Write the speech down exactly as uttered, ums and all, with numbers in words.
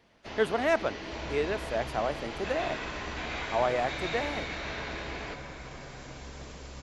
Here's what happened. It affects how I think today, how I act today.